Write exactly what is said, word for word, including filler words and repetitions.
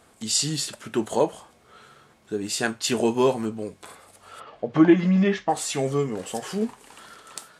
Ici, c'est plutôt propre. Vous avez ici un petit rebord, mais bon, on peut l'éliminer, je pense, si on veut, mais on s'en fout.